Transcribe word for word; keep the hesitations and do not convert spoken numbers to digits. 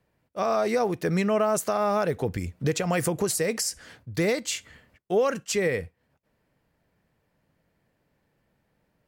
A, ia uite, minora asta are copii, deci a mai făcut sex, deci orice